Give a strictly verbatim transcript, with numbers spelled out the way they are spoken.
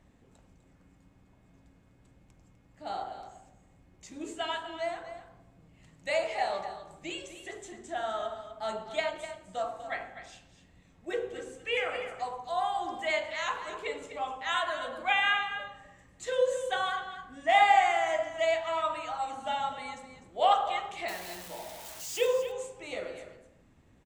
Cause Toussaint and them, they held the citadel against the French. With the spirits of all dead Africans from out of the ground, Toussaint led their army of zombies, walking cannonballs, shooting spirits,